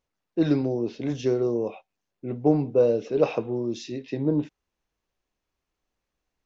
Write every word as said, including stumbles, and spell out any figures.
الموت، الجروح، البومبات، الحبوس، في منف